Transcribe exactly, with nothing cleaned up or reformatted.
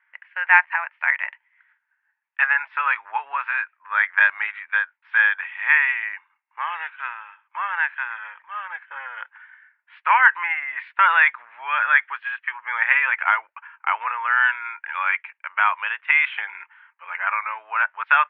So that's how it started. And then, so, like, what was it, like, that made you, that said, hey, Monica, Monica, Monica, start me, start, like, what, like, was it just people being like, hey, like, I, I want to learn, like, about meditation, but, like, I don't know what what's out